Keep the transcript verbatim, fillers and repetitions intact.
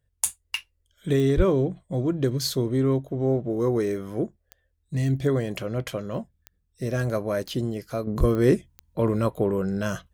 Leero obudde busuubirwa okuba obuweweevu n'empewo entonotono era nga bwa kinnyika Ggobe olunaku lwonna.